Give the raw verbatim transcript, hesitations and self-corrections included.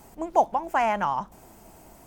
มึงปกป้องแฟนเหรอ